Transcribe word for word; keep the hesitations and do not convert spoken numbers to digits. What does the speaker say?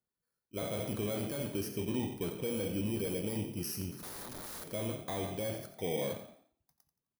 La particolarità di questo gruppo è quella di unire elementi synth metal al deathcore.